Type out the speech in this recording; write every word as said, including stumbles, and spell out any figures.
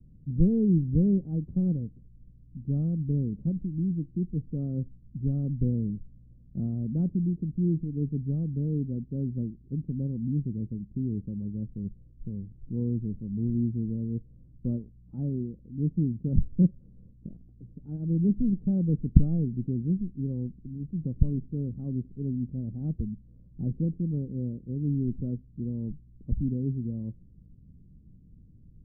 Very, very iconic John Barry, country music superstar John Barry. Uh, not to be confused with, there's a John Barry that does like instrumental music, I think, too, or something like that for, for scores or for movies or whatever. But I, this is, uh, I mean, this is kind of a surprise because this is, you know, this is a funny story of how this interview kind of happened. I sent him an interview request, you know, a few days ago.